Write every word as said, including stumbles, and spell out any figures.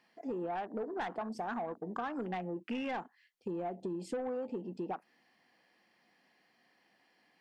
Thì đúng là trong xã hội cũng có người này người kia, thì chị xui thì chị gặp